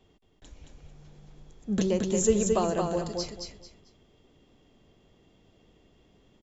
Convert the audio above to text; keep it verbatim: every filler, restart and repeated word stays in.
Блядь, ты заебал работать.